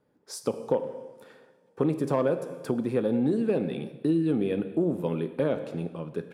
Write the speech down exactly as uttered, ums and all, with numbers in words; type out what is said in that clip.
Stockholm. På nittiotalet tog det hela en ny vändning i och med en ovanlig ökning av depression.